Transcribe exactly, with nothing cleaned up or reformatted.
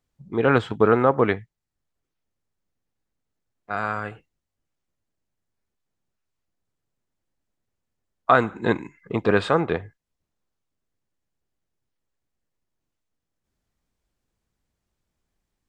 Mirá, lo superó el Napoli. Ay. Ah, en- en- interesante.